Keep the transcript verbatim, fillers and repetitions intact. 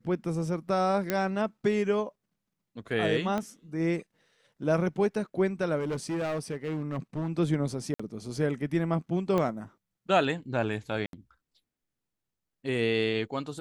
respuestas acertadas gana, pero okay. además de las respuestas cuenta la velocidad, o sea que hay unos puntos y unos aciertos. O sea, el que tiene más puntos gana. Dale, dale, está bien. Eh, ¿cuántos,